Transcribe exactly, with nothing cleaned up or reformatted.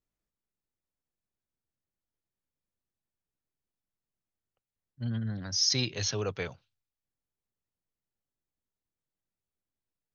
Mm, sí, es europeo.